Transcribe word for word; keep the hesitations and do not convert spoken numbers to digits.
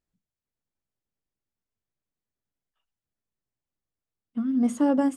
Yani mesela ben